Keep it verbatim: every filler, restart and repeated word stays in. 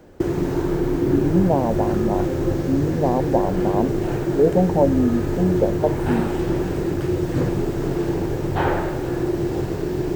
以牙還牙，以眼還眼，這種概念非常不智。